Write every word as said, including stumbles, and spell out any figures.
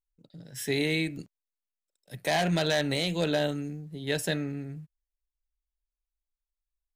Sí, Karmaland, Egoland, y hacen.